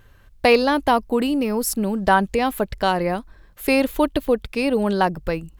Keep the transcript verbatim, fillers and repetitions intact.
ਪਹਿਲਾਂ ਤਾਂ ਕੁੜੀ ਨੇ ਉਸ ਨੂੰ ਡਾਂਟਿਆ-ਫਟਕਾਰਿਆ, ਫੇਰ ਫੁਟ-ਫੁਟ ਕੇ ਰੋਣ ਲੱਗ ਪਈ.